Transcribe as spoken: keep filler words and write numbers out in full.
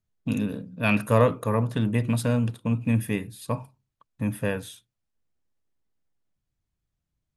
يعني كهر- كهرباء البيت مثلا بتكون اتنين فيز صح؟ اتنين فاز.